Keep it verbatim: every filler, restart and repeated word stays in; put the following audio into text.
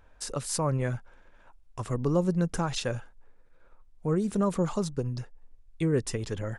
of Sonia, of her beloved Natasha, or even of her husband, irritated her.